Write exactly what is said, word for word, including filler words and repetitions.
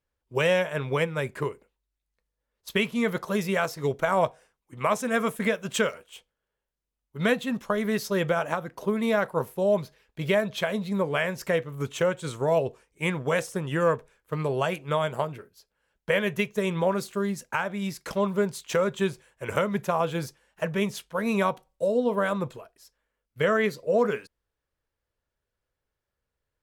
where and when they could. Speaking of ecclesiastical power, we mustn't ever forget the church. We mentioned previously about how the Cluniac reforms began changing the landscape of the church's role in Western Europe from the late nine hundreds. Benedictine monasteries, abbeys, convents, churches, and hermitages had been springing up all around the place. Various orders